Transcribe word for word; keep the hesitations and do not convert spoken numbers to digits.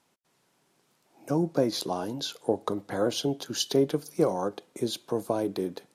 No baselines or comparison to state-of-the-art is provided.